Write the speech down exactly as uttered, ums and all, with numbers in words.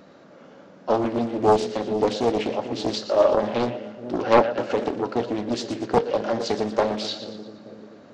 Our union leaders and industrial relations officers are on hand to help affected workers during these difficult and uncertain times.